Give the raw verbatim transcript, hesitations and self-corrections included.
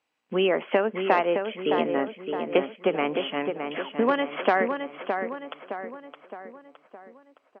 We are so excited so to be in this, this dimension. dimension. We want to start. We want to start. We want to start.